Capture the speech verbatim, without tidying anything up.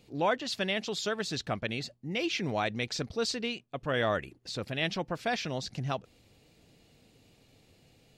largest financial services companies nationwide make simplicity a priority so financial professionals can help